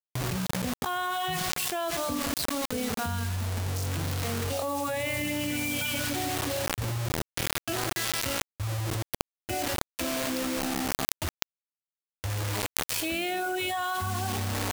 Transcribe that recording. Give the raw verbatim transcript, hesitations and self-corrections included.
our troubles will be wiped away. Here we are,